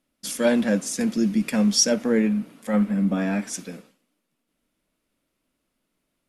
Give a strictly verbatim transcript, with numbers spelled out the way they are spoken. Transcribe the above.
His friend had simply become separated from him by accident.